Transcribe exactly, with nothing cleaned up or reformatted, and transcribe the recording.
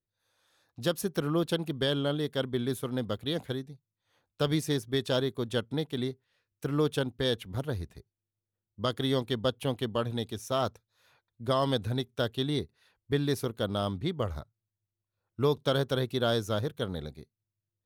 جب سے ترلوچن کی بیل نہ لے کر بلیسور نے بکریاں خریدی تبھی سے اس بیچارے کو جٹنے کے لیے ترلوچن پیچ بھر رہے تھے۔ بکریوں کے بچوں کے بڑھنے کے ساتھ گاؤں میں دھنکتا کے لیے بلیسور کا نام بھی بڑھا۔ لوگ طرح طرح کی رائے ظاہر کرنے لگے۔